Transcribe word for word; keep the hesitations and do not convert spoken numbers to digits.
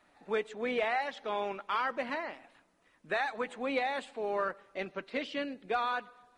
which we ask on our behalf, that which we ask for and petition God